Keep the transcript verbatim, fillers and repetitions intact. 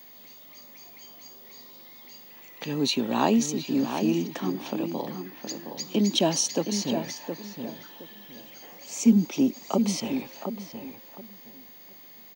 Close your eyes if you feel comfortable and just observe. Simply observe.